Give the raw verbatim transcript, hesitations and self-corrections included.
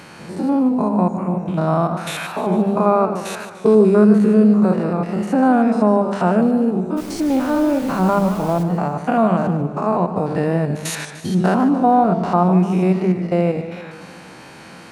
어, 그렇구나. 어, 뭔가 또 이야기 들으니까 내가 베트남에서 다른 열심히 하는 강한 거라는 사람을 아직 못 가봤거든. 진짜 한번 다음 기회 될 때